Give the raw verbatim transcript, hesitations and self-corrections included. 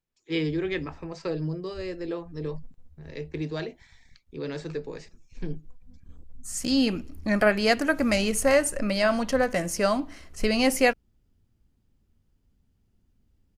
Eh, yo creo que el más famoso del mundo de, de los, de los eh, espirituales. Y bueno, eso te puedo decir. Sí, en realidad lo que me dices me llama mucho la atención. Si bien es cierto